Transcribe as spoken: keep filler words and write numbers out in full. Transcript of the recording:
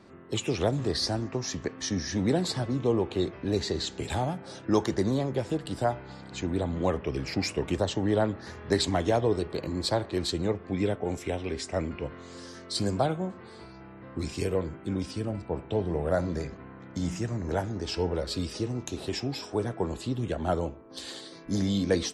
Estos grandes santos, si, si, si hubieran sabido lo que les esperaba, lo que tenían que hacer, quizá se hubieran muerto del susto, quizás se hubieran desmayado de pensar que el Señor pudiera confiarles tanto. Sin embargo, lo hicieron, y lo hicieron por todo lo grande, y hicieron grandes obras, y hicieron que Jesús fuera conocido y amado. Y la historia